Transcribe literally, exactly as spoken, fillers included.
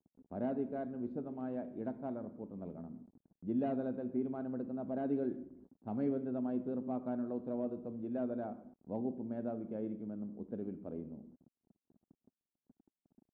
പരാതിക്കാരന് വിശദമായ ഇടക്കാല റിപ്പോർട്ട് നൽകണം. ജില്ലാതലത്തിൽ തീരുമാനമെടുക്കുന്ന പരാതികൾ സമയബന്ധിതമായി തീർപ്പാക്കാനുള്ള ഉത്തരവാദിത്വം ജില്ലാതല വകുപ്പ് മേധാവിക്കായിരിക്കുമെന്നും ഉത്തരവിൽ പറയുന്നു.